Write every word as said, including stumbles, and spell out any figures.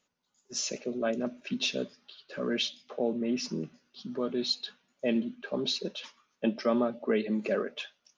The second lineup featured guitarist Paul Mason, keyboardist Andy Tomsett, and drummer Graham Garrett.